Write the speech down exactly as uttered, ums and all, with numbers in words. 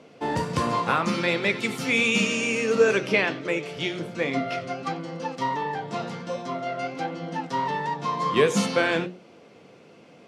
I may make you feel, but I can't make you think. You spend